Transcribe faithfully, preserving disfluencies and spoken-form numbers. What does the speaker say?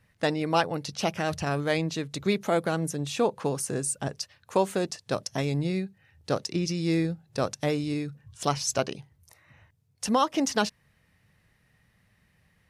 then you might want to check out our range of degree programmes and short courses at crawford.anu.edu.au slash study. To mark international